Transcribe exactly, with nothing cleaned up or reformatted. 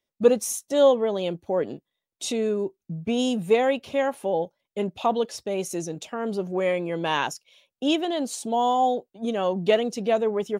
but it's still really important to be very careful in public spaces in terms of wearing your mask. Even in small, you know, getting together with your